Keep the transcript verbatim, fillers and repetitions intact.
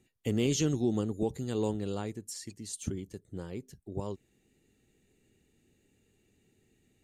An Asian woman walking along a lighted city street at night while